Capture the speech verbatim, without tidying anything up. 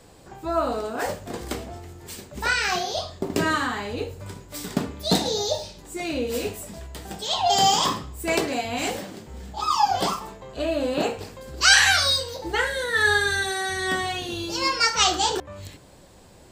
Four. Five. Five. Six. Seven. Eight. Nine.